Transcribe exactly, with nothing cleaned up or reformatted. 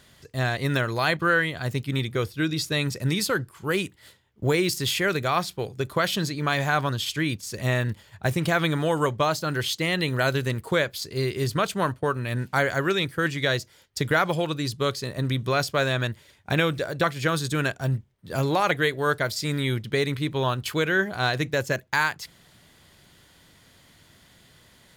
uh, in their library. I think you need to go through these things. And these are great ways to share the gospel, the questions that you might have on the streets. And I think having a more robust understanding rather than quips is, is much more important. And I, I really encourage you guys to grab a hold of these books and, and be blessed by them. And I know Doctor Jones is doing a, a, a lot of great work. I've seen you debating people on Twitter. Uh, I think that's at at